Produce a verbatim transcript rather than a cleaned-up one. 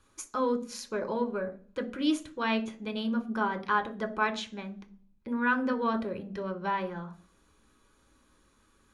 His oaths were over. The priest wiped the name of God out of the parchment and wrung the water into a vial.